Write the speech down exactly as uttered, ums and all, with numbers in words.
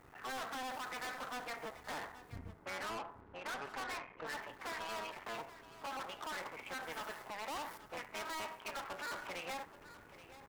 sono solo condenato con diabetes, pero irónicamente la fiscalía dice, comunicó decisión de no perseverar. El tema es que nosotros nos creíamos